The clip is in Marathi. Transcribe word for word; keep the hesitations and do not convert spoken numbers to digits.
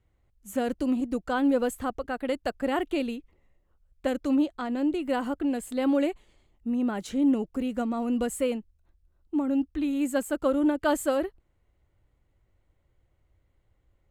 जर तुम्ही दुकान व्यवस्थापकाकडे तक्रार केली, तर तुम्ही आनंदी ग्राहक नसल्यामुळे मी माझी नोकरी गमावून बसेन. म्हणून प्लीज असं करू नका, सर.